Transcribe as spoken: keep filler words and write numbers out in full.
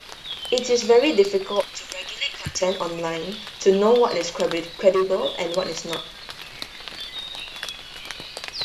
It is very difficult to regulate content online to know what is credi- credible and what is not.